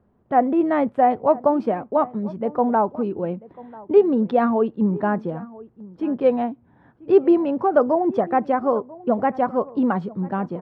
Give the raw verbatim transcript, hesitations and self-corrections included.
但恁爱知，我讲啥，我毋是咧讲漏开话。你物件互伊，伊毋敢食，真经诶。伊明明看到阮食甲遮好，用甲遮好，伊嘛是毋敢食。